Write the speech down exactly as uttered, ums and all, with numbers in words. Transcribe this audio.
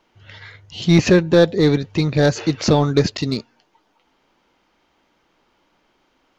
He said that everything has its own destiny.